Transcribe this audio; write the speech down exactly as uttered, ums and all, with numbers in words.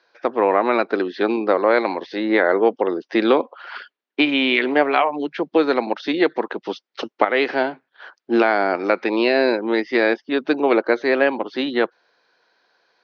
este programa en la televisión donde hablaba de la morcilla, algo por el estilo, y él me hablaba mucho pues de la morcilla porque pues su pareja la, la tenía, me decía, es que yo tengo la casa llena de morcilla,